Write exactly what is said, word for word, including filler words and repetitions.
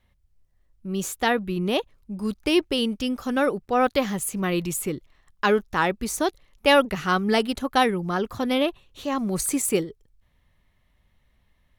Mister বীনে গোটেই পেইন্টিংখনৰ ওপৰতে হাঁচি মাৰি দিছিল আৰু তাৰ পিছত তেওঁৰ ঘাম লাগি থকা ৰুমালখনেৰে সেয়া মচিছিল।